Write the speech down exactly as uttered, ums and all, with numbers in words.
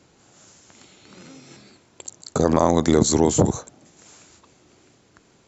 каналы для взрослых